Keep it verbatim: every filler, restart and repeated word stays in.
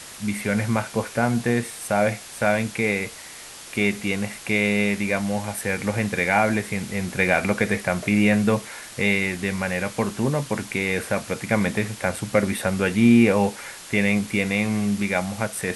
visiones más constantes, sabes, saben que, que tienes que, digamos, hacer los entregables y en- entregar lo que te están pidiendo eh, de manera oportuna porque, o sea, prácticamente se están supervisando allí o tienen, tienen, digamos, acceso